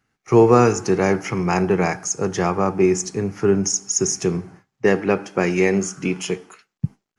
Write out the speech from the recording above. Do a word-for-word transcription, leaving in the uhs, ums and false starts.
Rova is derived from Mandarax, a Java-based inference system developed by Jens Dietrich.